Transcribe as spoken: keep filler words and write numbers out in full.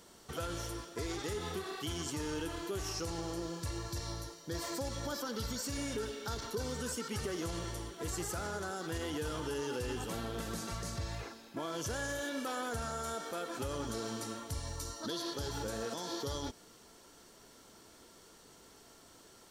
Et des tout petits yeux de cochon. Mais faut point fin difficile à cause de ces picaillons, et c'est ça la meilleure des raisons. Moi j'aime pas la patelonne, mais je préfère encore